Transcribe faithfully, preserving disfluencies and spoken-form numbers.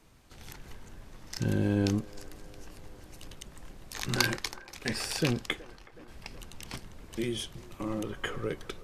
Um, now, I think these are the correct